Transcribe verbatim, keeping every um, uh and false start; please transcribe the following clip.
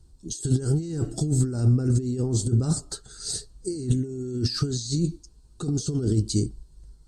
Ce dernier approuve la malveillance de Bart et le choisit comme son héritier.